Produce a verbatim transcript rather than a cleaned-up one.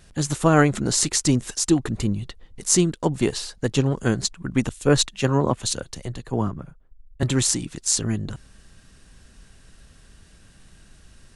As the firing from the sixteenth still continued, it seemed obvious that General Ernst would be the first general officer to enter Coamo and to receive its surrender.